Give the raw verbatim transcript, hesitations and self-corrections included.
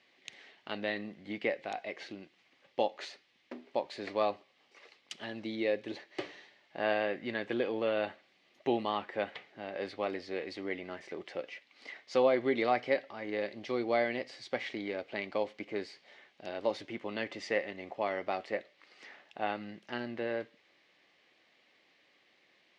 and then you get that excellent box box as well. And the, uh, the uh, you know, the little uh, ball marker uh, as well is a, is a really nice little touch. So I really like it. I uh, enjoy wearing it, especially uh, playing golf, because uh, lots of people notice it and inquire about it. Um, and uh,